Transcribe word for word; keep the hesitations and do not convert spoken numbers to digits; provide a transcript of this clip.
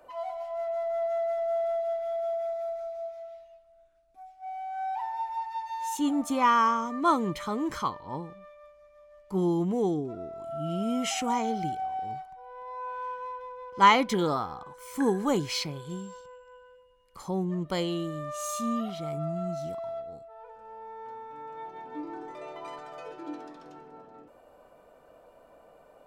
新家梦城口，古木余衰柳。来者复为谁？空悲昔人有。